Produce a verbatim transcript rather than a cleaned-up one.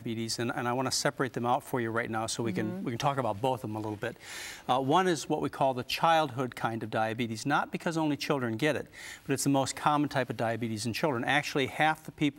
diabetes, and, and I want to separate them out for you right now so we mm-hmm. can we can talk about both of them a little bit. Uh, one is what we call the childhood kind of diabetes, not because only children get it, but it's the most common type of diabetes in children. Actually, half the people